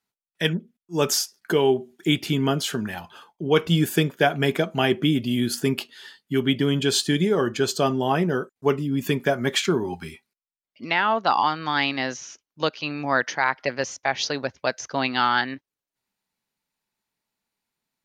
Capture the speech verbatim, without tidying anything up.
And let's go eighteen months from now. What do you think that makeup might be? Do you think you'll be doing just studio or just online, or what do you think that mixture will be? Now the online is looking more attractive, especially with what's going on